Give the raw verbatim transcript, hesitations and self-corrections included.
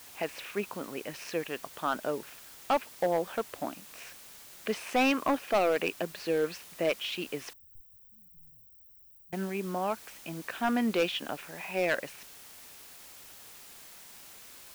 has frequently asserted upon oath, of all her points. The same authority observes that she is and remarks in commendation of her hair